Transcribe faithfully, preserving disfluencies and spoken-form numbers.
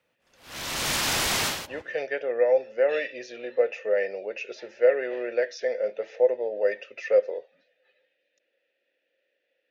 You can get around very easily by train, which is a very relaxing and affordable way to travel.